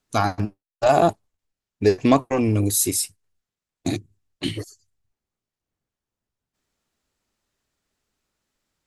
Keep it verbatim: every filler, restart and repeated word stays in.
عندها بتمكن والسيسي.